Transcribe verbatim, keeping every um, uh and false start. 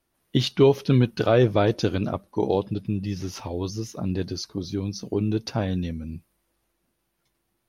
Ich durfte mit drei weiteren Abgeordneten dieses Hauses an der Diskussionsrunde teilnehmen.